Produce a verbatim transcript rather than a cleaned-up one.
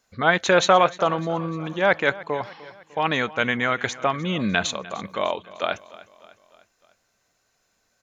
Mä itse asiassa aloittanut mun jääkiekko-faniuteni niin oikeastaan Minnesotan kautta. Et